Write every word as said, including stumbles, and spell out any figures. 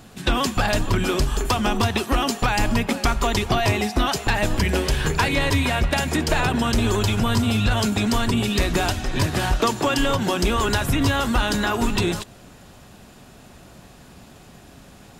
Don't buy below for my body run pipe, make it pack all the oil, it's not hype, you know. I hear the antantita money, oh the money long, the money legal, legal. Don't follow money, oh na senior man, I would it.